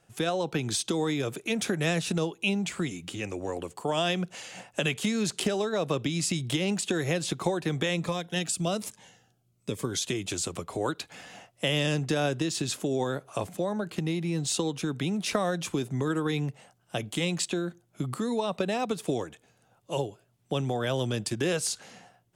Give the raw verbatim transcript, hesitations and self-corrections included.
Developing story of international intrigue in the world of crime. An accused killer of a B C gangster heads to court in Bangkok next month. The first stages of a court. And uh, this is for a former Canadian soldier being charged with murdering a gangster who grew up in Abbotsford. Oh, one more element to this.